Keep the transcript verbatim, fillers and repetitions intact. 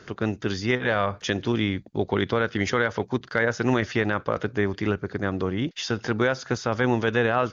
pentru că întârzierea centurii ocolitoare a Timișoarei a făcut ca ea să nu mai fie neapărat atât de utilă pe cât ne-am dorit și să trebuiască să avem în vedere alte